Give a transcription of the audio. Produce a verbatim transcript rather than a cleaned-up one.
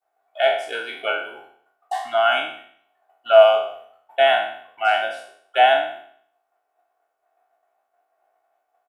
x is equal to nine log ten minus ten